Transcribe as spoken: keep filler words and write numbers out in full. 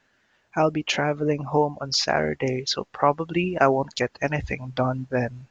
I'll be travelling home on Saturday, so probably I won't get anything done then.